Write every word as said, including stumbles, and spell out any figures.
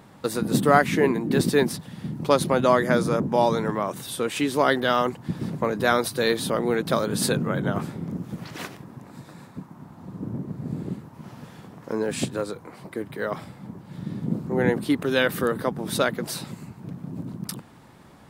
as a distraction and distance. Plus my dog has a ball in her mouth. So she's lying down on a downstay, so I'm going to tell her to sit right now. And there she does it. Good girl. I'm going to keep her there for a couple of seconds.